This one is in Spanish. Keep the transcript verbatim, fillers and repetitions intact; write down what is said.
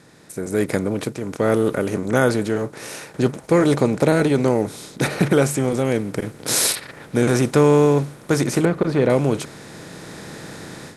Estás dedicando mucho tiempo al, al gimnasio. Yo, yo por el contrario, no, lastimosamente. Necesito, pues sí, sí lo he considerado mucho.